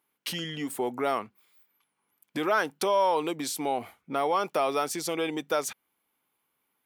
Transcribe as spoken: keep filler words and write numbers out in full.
kill you for ground. The ranch tall, no be small. Now one thousand six hundred meters